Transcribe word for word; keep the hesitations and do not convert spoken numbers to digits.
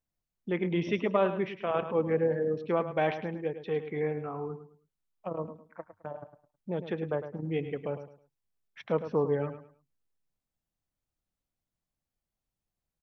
लेकिन डीसी के पास भी स्टार्क वगैरह है, उसके बाद बैट्समैन भी अच्छे हैं, केएल राहुल, अ, इतने अच्छे अच्छे बैट्समैन भी हैं इनके पास। स्टब्स हो गया।